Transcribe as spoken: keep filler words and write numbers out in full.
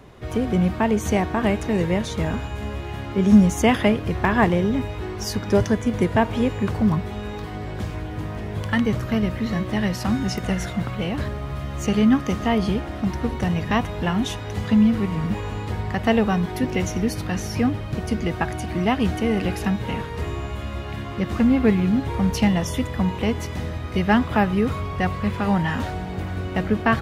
De ne pas laisser apparaître de vergures, les lignes serrées et parallèles sur d'autres types de papier plus communs. Un des traits les plus intéressants de cet exemplaire, c'est les notes détaillées qu'on trouve dans les cartes blanches du premier volume, cataloguant toutes les illustrations et toutes les particularités de l'exemplaire. Le premier volume contient la suite complète des vingt gravures d'après Faronard, la plupart